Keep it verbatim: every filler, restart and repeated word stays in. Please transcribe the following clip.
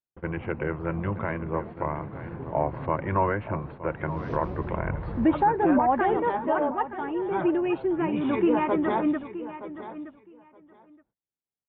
initiatives and new kinds of uh, of uh, innovations that can be brought to clients. Vishal, the model of what, what kind of innovations are you looking at in the in the